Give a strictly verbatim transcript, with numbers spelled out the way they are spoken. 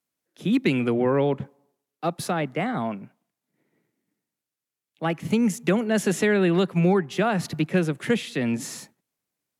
keeping the world upside down. Like things don't necessarily look more just because of Christians.